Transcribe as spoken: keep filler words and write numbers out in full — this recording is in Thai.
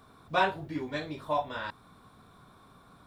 บ้านครูบิวแม่งมีคอกม้า